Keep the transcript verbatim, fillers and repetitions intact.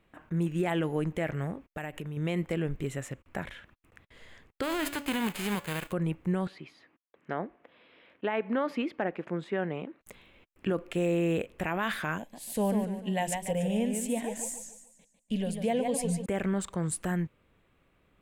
mi diálogo interno para que mi mente lo empiece a aceptar. Todo esto tiene muchísimo que ver con hipnosis, ¿no? La hipnosis, para que funcione, lo que trabaja son, son las, las creencias y los, y los diálogos, diálogos internos constantes.